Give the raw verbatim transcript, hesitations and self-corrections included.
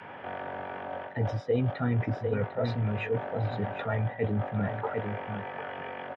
At the same time, people were passing my shop as the train heading to Mac.